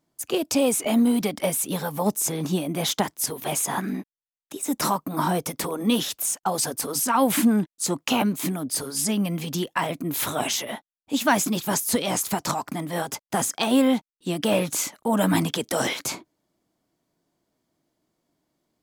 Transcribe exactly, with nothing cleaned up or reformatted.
Sketes ermüdet es, ihre Wurzeln hier in der Stadt zu wässern. Diese Trockenhäute tun nichts, außer zu saufen, zu kämpfen und zu singen wie die alten Frösche. Ich weiß nicht, was zuerst vertrocknen wird. Das Ale, ihr Geld oder meine Geduld.